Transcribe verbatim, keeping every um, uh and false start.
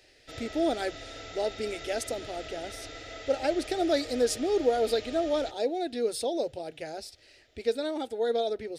people, and I love being a guest on podcasts. But I was kind of like in this mood where I was like, you know what? I want to do a solo podcast because then I don't have to worry about other people's